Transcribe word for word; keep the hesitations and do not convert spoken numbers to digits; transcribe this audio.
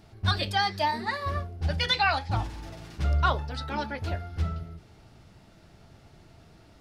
Okay, dun, dun. Let's get the garlic salt. Oh, there's a garlic right there.